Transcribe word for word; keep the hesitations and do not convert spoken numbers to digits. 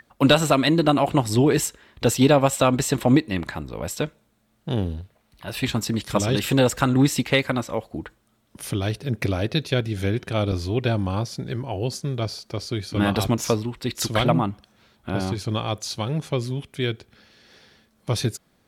Und dass es am Ende dann auch noch so ist, dass jeder was da ein bisschen von mitnehmen kann, so, weißt du? Hm. Das finde ich schon ziemlich krass. Und ich finde, das kann Louis C K kann das auch gut. Vielleicht entgleitet ja die Welt gerade so dermaßen im Außen, dass, dass durch so eine naja, dass Art man versucht, sich Zwang, zu klammern. Ja, dass ja. durch so eine Art Zwang versucht wird, was jetzt